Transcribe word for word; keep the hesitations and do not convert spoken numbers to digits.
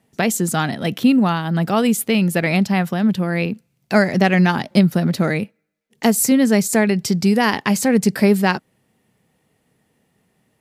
spices on it, like quinoa and like all these things that are anti-inflammatory or that are not inflammatory. As soon as I started to do that, I started to crave that.